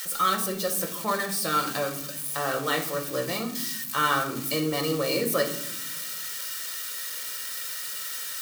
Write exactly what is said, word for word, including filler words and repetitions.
It's honestly just a cornerstone of uh, life worth living um, in many ways. Like